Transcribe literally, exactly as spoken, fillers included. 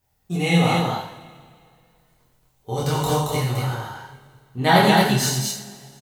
では、男ってのは何かに